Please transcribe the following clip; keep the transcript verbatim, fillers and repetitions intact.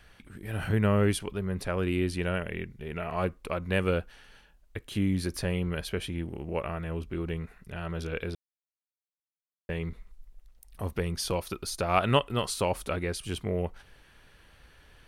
you know, who knows what their mentality is? You know, you, you know, I I'd never accuse a team, especially what Arnell's building, um, as a as a team, of being soft at the start, and not not soft, I guess, just more